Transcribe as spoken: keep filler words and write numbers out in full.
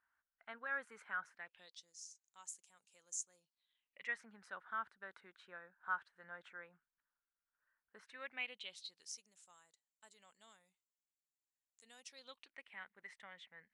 "And where is this house that I purchase?" asked the Count carelessly, addressing himself half to Bertuccio, half to the notary. The steward made a gesture that signified, "I do not know." The notary looked at the Count with astonishment,